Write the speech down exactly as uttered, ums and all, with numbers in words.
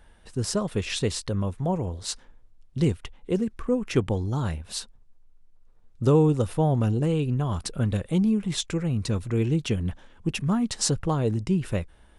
the selfish system of morals, lived irreproachable lives. Though the former lay not under any restraint of religion which might supply the defect,